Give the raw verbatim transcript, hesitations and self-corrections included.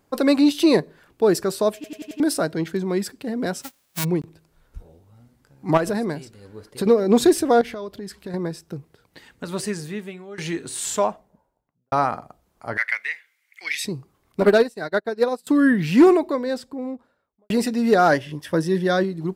também que a gente tinha. Pô, isca soft de arremessar. Então a gente fez uma isca que arremessa muito. Porra, cara, mais arremessa. Eu gostei. Você não, não sei se você vai achar outra isca que arremesse tanto. Mas vocês vivem hoje só a H K D? Hoje sim. Na verdade, assim, a H K D ela surgiu no começo com uma agência de viagem. A gente fazia viagem de grupo